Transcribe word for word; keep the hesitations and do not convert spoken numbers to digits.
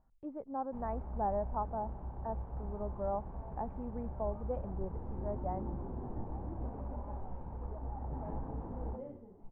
Is it not a nice letter, Papa? Asked the little girl, as he refolded it and gave it to her again.